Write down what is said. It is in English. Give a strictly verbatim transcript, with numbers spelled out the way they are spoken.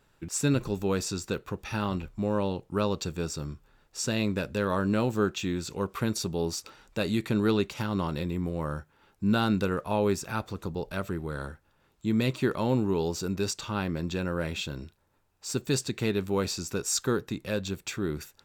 cynical voices that propound moral relativism, saying that there are no virtues or principles that you can really count on anymore, none that are always applicable everywhere. You make your own rules in this time and generation. Sophisticated voices that skirt the edge of truth,